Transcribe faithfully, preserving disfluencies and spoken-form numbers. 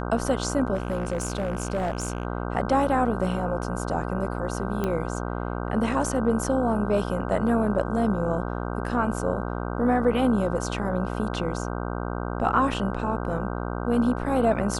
of such simple things as stone steps, had died out of the Hamilton stock in the course of years, and the house had been so long vacant that no one but Lemuel, the consul, remembered any of its charming features. But Ossian Popham, when he pried up and